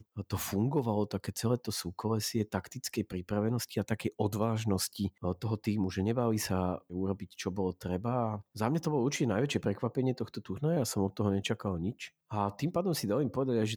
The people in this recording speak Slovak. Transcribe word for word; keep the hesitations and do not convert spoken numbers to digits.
to fungovalo, také celé to súkolesie taktickej pripravenosti a takej odvážnosti toho týmu, že nebali sa urobiť, čo bolo treba. A za mňa to bolo určite najväčšie prekvapenie tohto turnaja, ja som od toho nečakal nič. A tým pádom si dal im povedať, že